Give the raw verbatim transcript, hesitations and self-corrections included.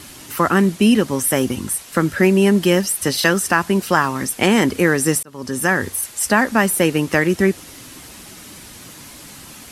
For unbeatable savings, from premium gifts to show-stopping flowers and irresistible desserts, start by saving thirty-three